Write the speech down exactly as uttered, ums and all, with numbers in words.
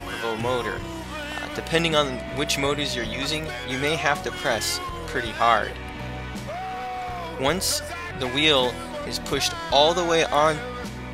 of a motor. Uh, depending on which motors you're using, you may have to press pretty hard. Once the wheel is pushed all the way on